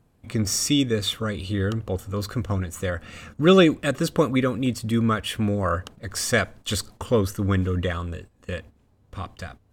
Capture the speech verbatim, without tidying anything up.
You can see this right here, both of those components there. Really, at this point, we don't need to do much more except just close the window down that, that popped up.